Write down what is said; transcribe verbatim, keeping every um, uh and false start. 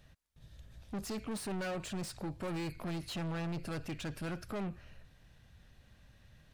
U ciklusu Naučni skupovi koji ćemo emitovati četvrtkom